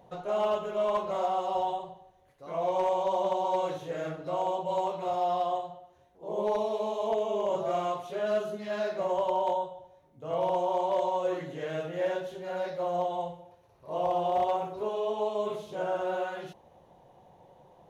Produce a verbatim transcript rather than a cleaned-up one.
Ta droga, kto się do Boga uda przez Niego, dojdzie wiecznego portu szczęścia.